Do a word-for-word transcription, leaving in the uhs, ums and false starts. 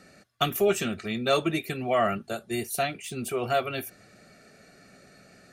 Unfortunately, nobody can warrant that the sanctions will have an effect.